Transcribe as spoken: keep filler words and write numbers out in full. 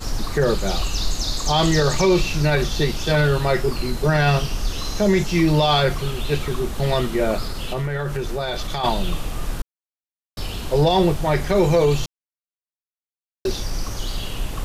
you care about. I'm your host, United States Senator Michael D. Brown, coming to you live from the District of Columbia, America's last colony. Along with my co-host,